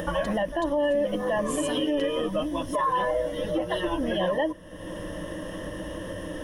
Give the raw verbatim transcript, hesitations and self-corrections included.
La parole est à Monsieur Julien Lab.